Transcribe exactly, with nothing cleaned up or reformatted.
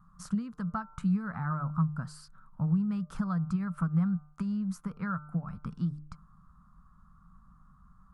Leave the buck to your arrow, Uncas, or we may kill a deer for them thieves the Iroquois to eat.